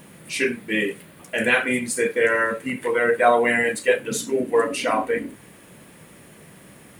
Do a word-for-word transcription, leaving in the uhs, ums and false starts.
shouldn't be. And that means that there are people, there are Delawareans getting to school workshopping.